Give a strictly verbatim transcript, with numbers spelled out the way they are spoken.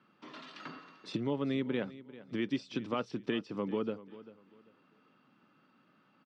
седьмого ноября две тысячи двадцать третьего года